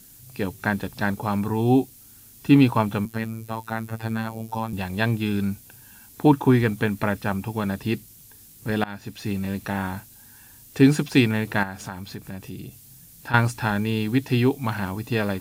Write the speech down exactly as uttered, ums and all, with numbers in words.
เกี่ยวกับการจัดการความรู้ที่มีความจำเป็นต่อการพัฒนาองค์กรอย่างยั่งยืนพูดคุยกันเป็นประจำทุกวันอาทิตย์เวลา สิบสี่นาฬิกา ถึง สิบสี่นาฬิกาสามสิบนาทีทางสถานีวิทยุมหาวิทยาลัย